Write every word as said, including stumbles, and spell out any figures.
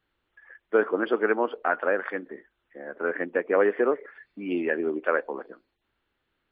Entonces, con eso queremos atraer gente, atraer gente aquí a Vallejeros y, ya digo, evitar la despoblación.